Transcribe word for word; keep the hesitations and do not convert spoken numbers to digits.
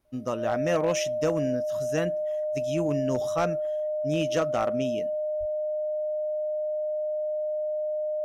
نضل عميروش ddaw n texzant deg yiwen n uxxam n yiǧadarmiyen.